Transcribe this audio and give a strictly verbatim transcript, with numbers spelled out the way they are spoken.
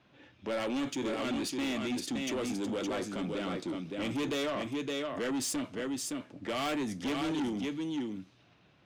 But I want you to but understand these two choices of what life comes down to. And here they are. And here they are. Very simple. Very simple. God has given you, given you